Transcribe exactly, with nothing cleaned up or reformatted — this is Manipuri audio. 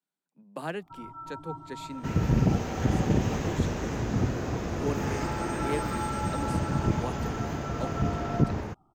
ꯚꯥꯔꯠꯀꯤ ꯆꯠꯊꯣꯛ ꯆꯠꯁꯤꯟꯒꯤ ꯔꯣꯗꯋꯦ, ꯑꯦꯌꯔꯋꯦ ꯑꯃꯁꯨꯡ ꯋꯥꯇꯔ